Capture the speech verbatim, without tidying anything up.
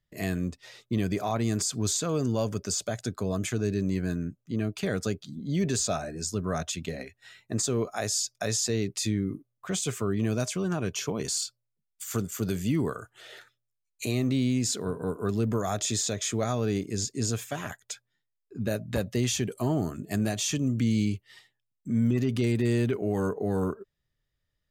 And, you know, the audience was so in love with the spectacle, I'm sure they didn't even, you know, care. It's like, you decide, is Liberace gay? And so I, I say to Christopher, you know, that's really not a choice for, for the viewer. Andy's or, or, or Liberace's sexuality is, is a fact that, that they should own, and that shouldn't be mitigated or, or